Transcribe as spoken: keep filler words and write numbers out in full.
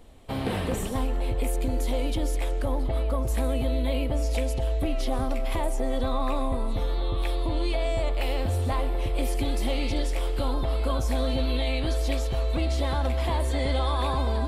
This light is contagious. Go, go tell your neighbors. Just reach out and pass it on. Oh yeah, this light is contagious. Go, go tell your neighbors. Just reach out and pass it on.